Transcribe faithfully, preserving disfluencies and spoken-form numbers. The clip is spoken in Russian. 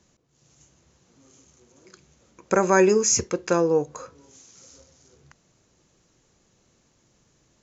провалился потолок